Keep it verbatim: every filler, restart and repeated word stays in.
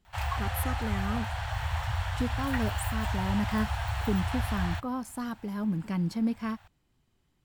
รับทราบแล้วจิต้าเลอะทราบแล้วนะคะคุณผู้ฟังก็ทราบแล้วเหมือนกันใช่ไหมคะ